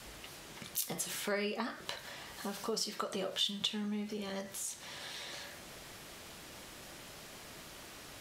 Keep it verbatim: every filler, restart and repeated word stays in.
It's a free app. Of course, you've got the option to remove the ads.